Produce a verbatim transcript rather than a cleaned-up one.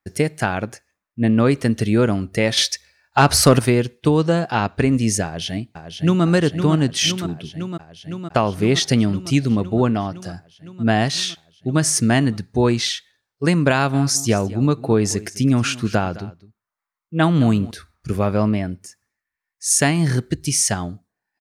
até tarde, na noite anterior a um teste, a absorver toda a aprendizagem numa maratona de estudo. Talvez tenham tido uma boa nota, mas, uma semana depois, lembravam-se de alguma coisa que tinham estudado. Não muito, provavelmente. Sem repetição,